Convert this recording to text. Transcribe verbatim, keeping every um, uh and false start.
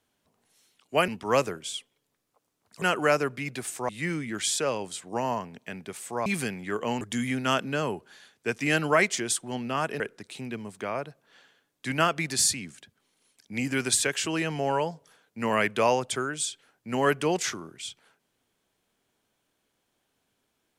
Why, brothers, not rather be defrauded, you yourselves wrong and defraud even your own? Do you not know that the unrighteous will not inherit the kingdom of God? Do not be deceived. Neither the sexually immoral, nor idolaters, nor adulterers,